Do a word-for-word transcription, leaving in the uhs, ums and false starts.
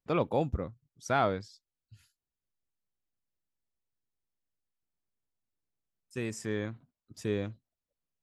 te lo compro, ¿sabes? Sí, sí, sí.